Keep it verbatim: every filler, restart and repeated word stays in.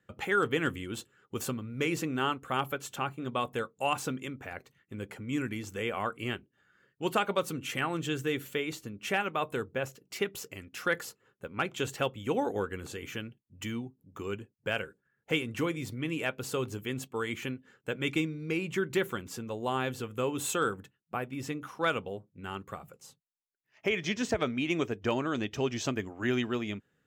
a pair of interviews with some amazing nonprofits talking about their awesome impact in the communities they are in. We'll talk about some challenges they've faced and chat about their best tips and tricks that might just help your organization do good better. Hey, enjoy these mini episodes of inspiration that make a major difference in the lives of those served by these incredible nonprofits. Hey, did you just have a meeting with a donor and they told you something really, really important?